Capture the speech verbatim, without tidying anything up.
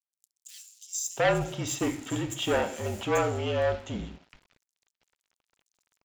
Stan Kisek Felicia and Joy Mia T.